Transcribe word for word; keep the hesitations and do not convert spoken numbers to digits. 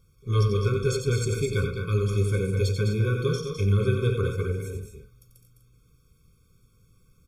Los docentes clasifican a los diferentes candidatos en orden de preferencia.